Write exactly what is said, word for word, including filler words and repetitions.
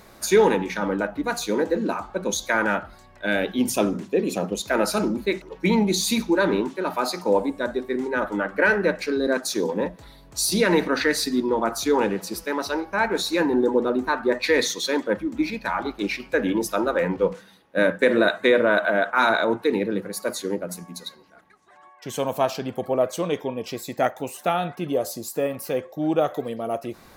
diciamo, e l'attivazione dell'app Toscana eh, in Salute, di Toscana Salute. Quindi sicuramente la fase Covid ha determinato una grande accelerazione sia nei processi di innovazione del sistema sanitario, sia nelle modalità di accesso sempre più digitali che i cittadini stanno avendo eh, per, per eh, a ottenere le prestazioni dal servizio sanitario. Ci sono fasce di popolazione con necessità costanti di assistenza e cura, come i malati